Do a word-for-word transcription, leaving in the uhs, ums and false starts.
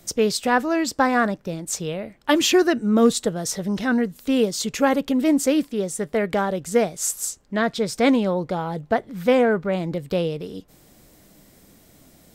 Space Travelers, Bionic Dance here. I'm sure that most of us have encountered theists who try to convince atheists that their God exists. Not just any old god, but their brand of deity.